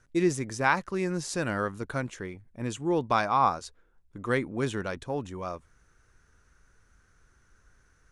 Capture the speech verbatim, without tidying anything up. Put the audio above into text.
It is exactly in the center of the country and is ruled by Oz, the great wizard I told you of.